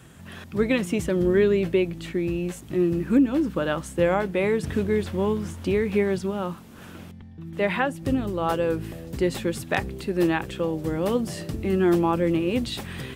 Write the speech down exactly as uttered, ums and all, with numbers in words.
We're gonna see some really big trees, and who knows what else. There are bears, cougars, wolves, deer here as well. There has been a lot of disrespect to the natural world in our modern age.